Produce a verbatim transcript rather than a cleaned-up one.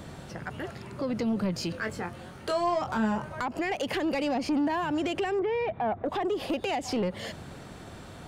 আচ্ছা, আপনার? কবিতা মুখার্জি। আচ্ছা, তো আপনার এখানকারই বাসিন্দা, আমি দেখলাম যে ওখান দিয়ে হেঁটে আসছিলেন,